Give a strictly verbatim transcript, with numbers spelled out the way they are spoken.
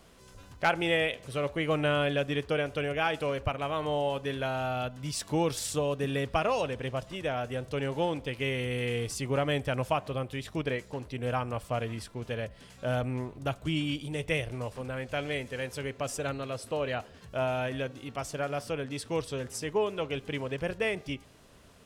Carmine, sono qui con il direttore Antonio Gaito e parlavamo del discorso, delle parole pre-partita di Antonio Conte che sicuramente hanno fatto tanto discutere e continueranno a fare discutere um, da qui in eterno fondamentalmente. Penso che passeranno alla storia, uh, il, passerà alla storia il discorso del secondo che è il primo dei perdenti.